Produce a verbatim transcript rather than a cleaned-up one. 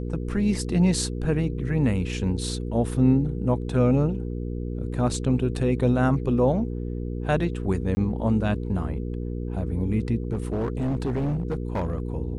The priest in his peregrinations, often nocturnal, accustomed to take a lamp along, had it with him on that night, having lit it before entering the coracle.